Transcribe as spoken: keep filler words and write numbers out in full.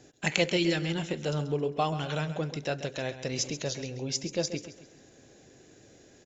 Aquest aïllament ha fet desenvolupar una gran quantitat de característiques lingüístiques diferents.